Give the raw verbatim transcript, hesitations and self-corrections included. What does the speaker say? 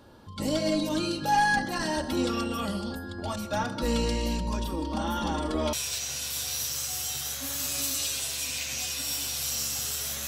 èèyàn ibà dàbí ọlọ́run wọn ibà pé kójò máa rọ̀.